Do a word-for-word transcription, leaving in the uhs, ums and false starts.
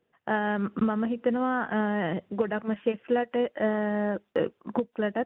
මම හිතනවා ගොඩක්ම ෂෙෆ්ලට කුක්ලට